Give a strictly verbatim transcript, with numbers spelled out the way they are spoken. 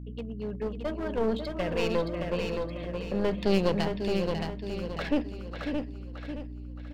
लेकिन यूट्यूब पे वो रोस्ट कर रहे लोग, मतलब तू ही बता, तू ही बता, तू ही बता।